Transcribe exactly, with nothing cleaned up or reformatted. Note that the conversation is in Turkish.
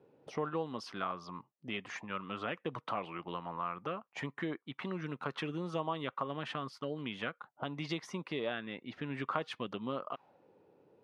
kontrollü olması lazım diye düşünüyorum özellikle bu tarz uygulamalarda. Çünkü ipin ucunu kaçırdığın zaman yakalama şansın olmayacak. Hani diyeceksin ki yani ipin ucu kaçmadı mı